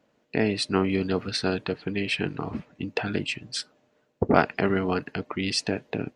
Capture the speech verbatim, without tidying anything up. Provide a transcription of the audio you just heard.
There is no universal definition of intelligence, but everyone agrees that the